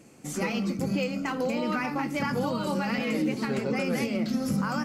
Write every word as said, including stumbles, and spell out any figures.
E aí, tipo, que ele tá louco, ele vai fazer bolo, vai fazer aniversário.